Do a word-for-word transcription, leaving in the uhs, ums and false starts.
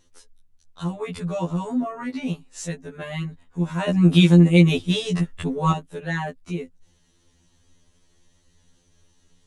"Are we to go home already?" said the man, who hadn't given any heed to what the lad did.